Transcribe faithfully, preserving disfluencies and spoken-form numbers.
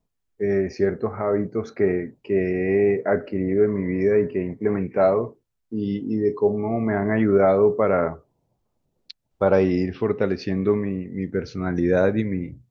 eh, ciertos hábitos que, que he adquirido en mi vida y que he implementado y, y de cómo me han ayudado para, para ir fortaleciendo mi, mi personalidad y mi,